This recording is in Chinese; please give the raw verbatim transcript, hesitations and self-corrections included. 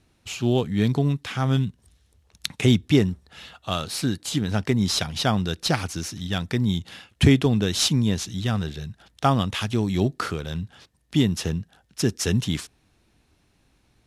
说员工他们可以变，呃，是基本上跟你想象的价值是一样，跟你推动的信念是一样的人，当然他就有可能变成这整体